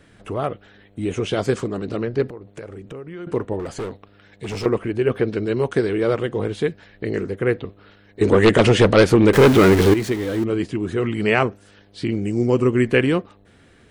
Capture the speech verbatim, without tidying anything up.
actuar. Y eso se hace fundamentalmente por territorio y por población. Esos son los criterios que entendemos que debería de recogerse en el decreto. En cualquier caso, si aparece un decreto en el que se dice que hay una distribución lineal sin ningún otro criterio,